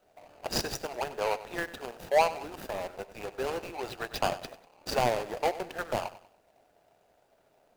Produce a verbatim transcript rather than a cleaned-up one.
The system window appeared to inform Lufan that the ability was recharging. Xayah opened her mouth.